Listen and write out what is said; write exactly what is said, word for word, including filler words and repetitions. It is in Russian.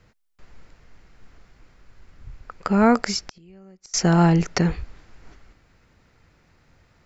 как сделать сальто